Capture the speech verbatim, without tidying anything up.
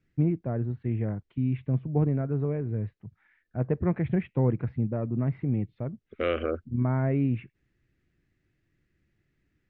militares, ou seja, que estão subordinadas ao exército. Até por uma questão histórica, assim, da, do nascimento, sabe? Aham. Mas